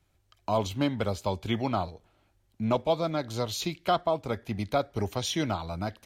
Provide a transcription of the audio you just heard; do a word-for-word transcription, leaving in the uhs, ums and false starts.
Els membres del Tribunal no poden exercir cap altra activitat professional en actiu.